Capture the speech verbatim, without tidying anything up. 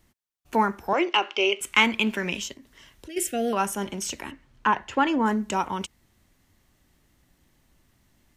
For important updates and information, please follow us on Instagram at twenty-one dot on.